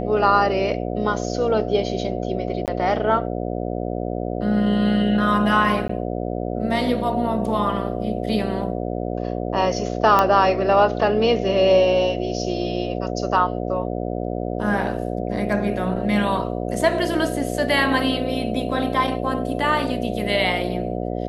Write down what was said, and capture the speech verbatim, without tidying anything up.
volare ma solo a dieci centimetri da terra? Mm, no, dai, meglio poco ma buono, il primo. Eh, ci sta, dai, quella volta al mese dici faccio tanto. Eh, hai capito, almeno sempre sullo stesso tema di, di qualità e quantità, io ti chiederei,